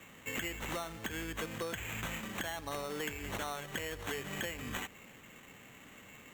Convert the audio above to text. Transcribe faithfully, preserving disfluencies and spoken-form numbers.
Kids run through the bush, families are everything.